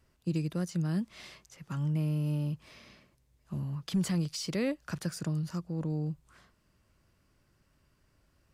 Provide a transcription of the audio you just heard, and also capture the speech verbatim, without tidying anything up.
일이기도 하지만 제 막내 어, 김창익 씨를 갑작스러운 사고로